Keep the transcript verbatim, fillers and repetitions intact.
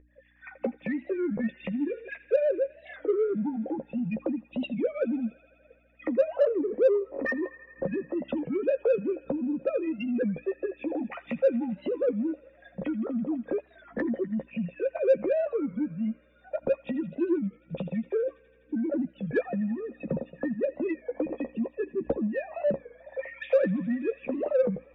Tu sais le style le bon côté du collectif de Madrid. Des questions de la phase pour nous parler d'une manifestation principalement tirage. Je donne donc un collectif à la gare jeudi à partir de dix-huit heures. L'équipe de Radio, c'est aussi fait effectivement cette première. Je vous dis sur